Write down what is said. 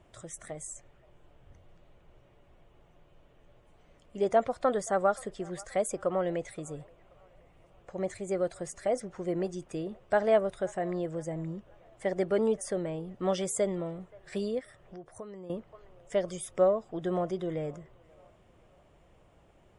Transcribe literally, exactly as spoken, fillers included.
notre stress. Il est important de savoir ce qui vous stresse et comment le maîtriser. Pour maîtriser votre stress, vous pouvez méditer, parler à votre famille et vos amis, faire des bonnes nuits de sommeil, manger sainement, rire, vous promener, faire du sport ou demander de l'aide.